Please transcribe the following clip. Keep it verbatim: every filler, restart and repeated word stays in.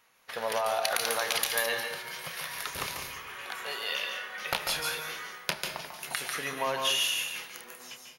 them a lot. I really like the thread. So yeah, get into it. So pretty much